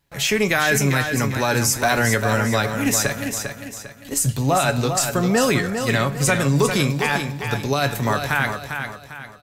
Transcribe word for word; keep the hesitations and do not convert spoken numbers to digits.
Shooting guys Shooting and like, you know, blood is spattering everyone. I'm like, wait a second. This blood looks familiar, you know, because I've been looking at the blood from our pack.